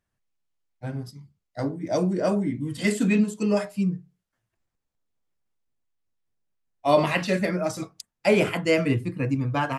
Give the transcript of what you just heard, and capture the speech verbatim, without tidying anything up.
فاهم صح؟ قوي قوي قوي، بتحسه بيلمس كل واحد فينا. اه، ما حدش عارف يعمل اصلا. اي حد يعمل الفكره دي من بعد